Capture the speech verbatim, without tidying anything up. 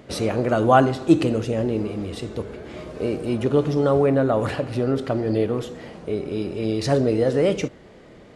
sean graduales y que no sean en, en ese tope. Eh, eh, yo creo que es una buena labor que hicieron los camioneros, eh, eh, esas medidas de hecho.